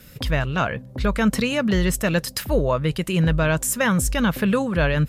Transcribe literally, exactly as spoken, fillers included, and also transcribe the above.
kvällar. Klockan tre blir istället två, vilket innebär att svenskarna förlorar en